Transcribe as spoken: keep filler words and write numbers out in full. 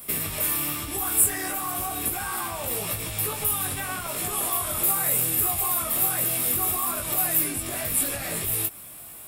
What's it all about? Come on now, come on and play, come on and play, come on and play these games today.